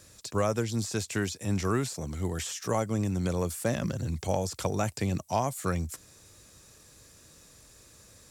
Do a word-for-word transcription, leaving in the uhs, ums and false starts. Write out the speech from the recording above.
brothers and sisters in Jerusalem who are struggling in the middle of famine, and Paul's collecting an offering.